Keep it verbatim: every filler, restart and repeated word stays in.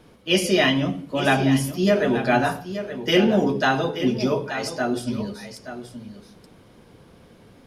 Ese año, con la amnistía revocada, Telmo Hurtado huyó a Estados Unidos.